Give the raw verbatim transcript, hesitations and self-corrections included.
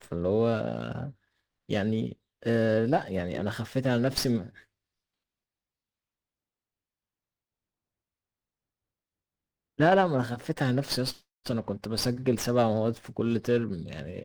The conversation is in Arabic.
فاللي هو يعني آه لا يعني انا خفيت على نفسي م- لا لا، ما انا خفيت على نفسي يا اسطى. انا كنت بسجل سبع مواد في كل ترم يعني.